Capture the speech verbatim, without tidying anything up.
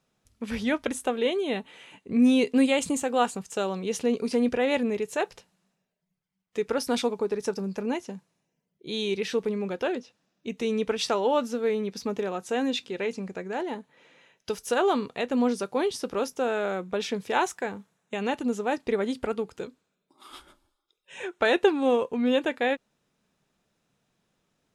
В ее представлении, не... ну, я с ней согласна в целом. Если у тебя непроверенный рецепт, ты просто нашел какой-то рецепт в интернете и решил по нему готовить, и ты не прочитал отзывы, не посмотрел оценочки, рейтинг и так далее, то в целом это может закончиться просто большим фиаско, и она это называет переводить продукты. Поэтому у меня такая